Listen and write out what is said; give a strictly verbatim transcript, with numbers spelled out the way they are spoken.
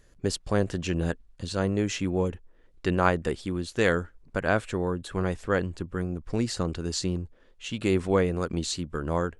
Miss Plantagenet, as I knew she would, denied that he was there, but afterwards, when I threatened to bring the police onto the scene, she gave way and let me see Bernard.